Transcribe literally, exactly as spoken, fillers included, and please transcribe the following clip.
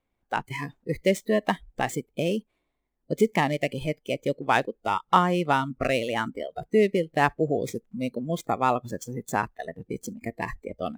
tai tehdä yhteistyötä, tai sitten ei. Mutta sitten käy niitäkin hetkiä, että joku vaikuttaa aivan briljantilta tyypiltä ja puhuu sitten niinku mustavalkoiseksi, ja sitten sä ajattelet, että vitsi mikä tähti, että on